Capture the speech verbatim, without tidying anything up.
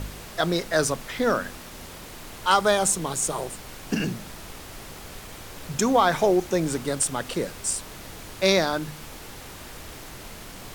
I mean, as a parent, I've asked myself, do I hold things against my kids? And